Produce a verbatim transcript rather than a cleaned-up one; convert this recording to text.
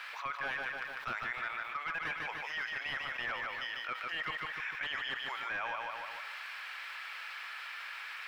เข้าใจหลังจากนั้นมันก็จะเป็นผมที่อยู่ที่นี่คนเดียวแล้วพี่ก็ไปอยู่ญี่ปุ่นแล้ว